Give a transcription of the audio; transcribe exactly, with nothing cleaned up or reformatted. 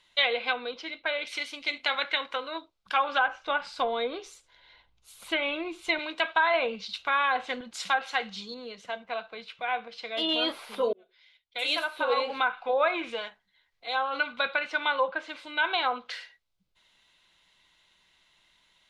É, ele realmente ele parecia assim que ele estava tentando causar situações sem ser muito aparente. Tipo, ah, sendo disfarçadinha, sabe? Aquela coisa, tipo, ah, vou chegar de Isso, mansinho. Que aí se ela falar isso, alguma coisa, ela não vai parecer uma louca sem fundamento.